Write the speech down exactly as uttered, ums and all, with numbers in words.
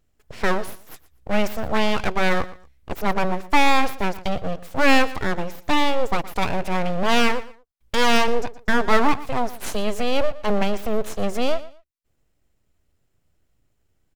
posts recently about it's November first, there's eight weeks left, all these things, like start your journey now. And although it feels cheesy and may seem cheesy,